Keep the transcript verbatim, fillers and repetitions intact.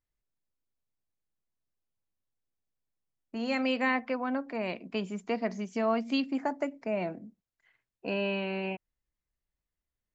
Sí, amiga, qué bueno que, que hiciste ejercicio hoy. Sí, fíjate que eh,